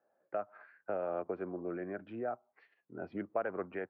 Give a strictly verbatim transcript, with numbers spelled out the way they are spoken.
uh, cosa è il mondo dell'energia, uh, sviluppare progetti